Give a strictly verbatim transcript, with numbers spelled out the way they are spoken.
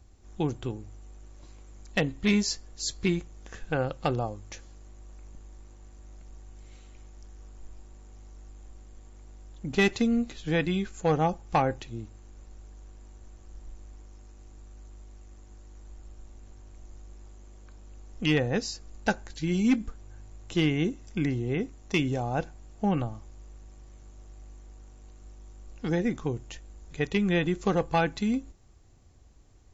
Urdu, and please speak uh, aloud. Getting ready for a party. Yes, तकरीब के लिए तैयार होना. Very good. Getting ready for a party.